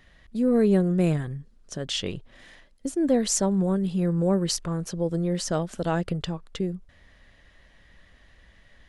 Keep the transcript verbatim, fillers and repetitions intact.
"You are a young man," said she. "Isn't there some one here more responsible than yourself that I can talk to?"